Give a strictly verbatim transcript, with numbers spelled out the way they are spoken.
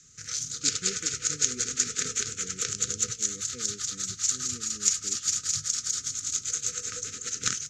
The chief of the committee under Secretary for Military Affairs and the Attorney Administration.